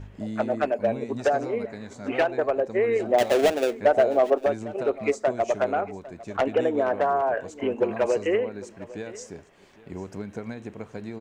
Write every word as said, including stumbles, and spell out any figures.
Мы несказанно, конечно, рады этому результату. Это результат настойчивой работы, терпеливой работы, поскольку нам создавались препятствия. И вот в интернете проходил